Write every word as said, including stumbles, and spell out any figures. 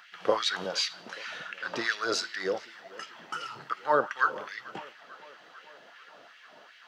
proposing this. A deal is a deal. But more importantly,